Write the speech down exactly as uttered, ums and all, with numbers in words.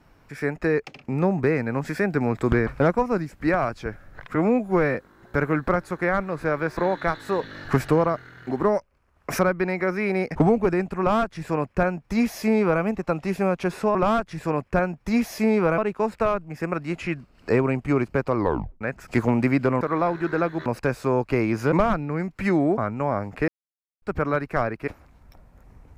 si sente non bene, non si sente molto bene. E la cosa dispiace. Comunque per quel prezzo che hanno, se avessero, oh, cazzo, quest'ora GoPro sarebbe nei casini. Comunque dentro là ci sono tantissimi, veramente tantissimi accessori. Là ci sono tantissimi, veramente costa mi sembra dieci euro in più rispetto all'Holonet, che condividono l'audio della GoPro, lo stesso case, ma hanno in più, hanno anche per la ricarica.